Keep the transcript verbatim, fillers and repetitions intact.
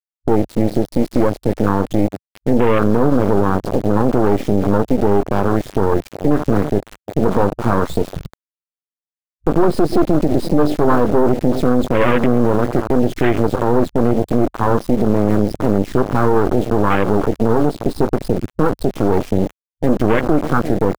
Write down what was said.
which uses C C S technology, and there are no megawatts of long-duration multi-day battery storage interconnected to the bulk power system. The voice is seeking to dismiss reliability concerns by arguing the electric industry has always been able to meet policy demands and ensure power is reliable, ignore the specifics of the current situation, and directly contradict